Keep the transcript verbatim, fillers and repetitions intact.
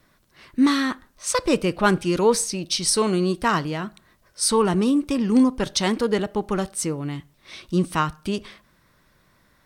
Ma sapete quanti rossi ci sono in Italia? Solamente l'uno per cento della popolazione. Infatti,